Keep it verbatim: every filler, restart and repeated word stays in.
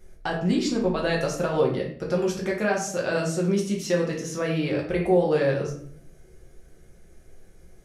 отлично попадает астрология, потому что как раз э, совместить все вот эти свои приколы